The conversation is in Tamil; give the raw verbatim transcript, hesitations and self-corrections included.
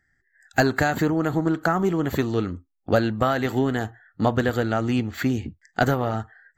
அல் காஃபிரூன ஹுமுல் காமிலூன ஃபில் ظுல்ம் வல் பாலிகூன மப்லகல் அலீம் ஃபீஹ். அதுவா